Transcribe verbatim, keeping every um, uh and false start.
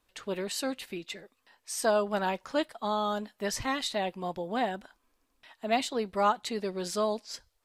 Twitter search feature. So when I click on this hashtag mobile web, I'm actually brought to the results